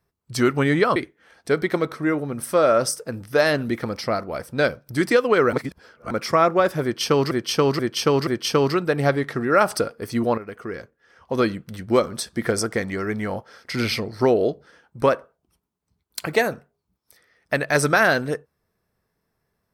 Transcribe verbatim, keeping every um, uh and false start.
Do it when you're young. Don't become a career woman first and then become a trad wife. No, do it the other way around. I'm a trad wife, have your children, your children, your children, your children, then you have your career after if you wanted a career. Although you, you won't because, again, you're in your traditional role. But, again, and as a man,